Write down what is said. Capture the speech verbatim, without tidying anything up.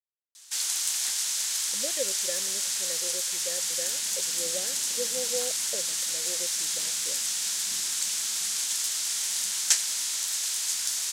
Mũndũ gũtiramenyeka kana gũgũtinda mbura, riũa, rũhuho ona kana gũgũtinda atĩa.